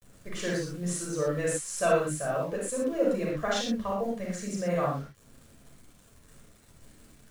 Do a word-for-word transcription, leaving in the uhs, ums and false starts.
pictures of Missus or Miss So-and-so, but simply of the impression Popple thinks he's made on them.